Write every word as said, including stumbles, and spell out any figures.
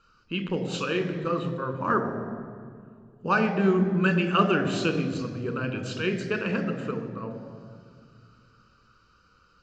People say because of our harbor. Why do many other cities of the United States get ahead of Philadelphia?